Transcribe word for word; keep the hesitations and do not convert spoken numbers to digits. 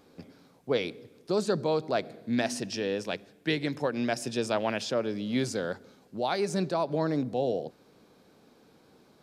wait, those are both like messages, like big important messages I want to show to the user. Why isn't dot warning bold?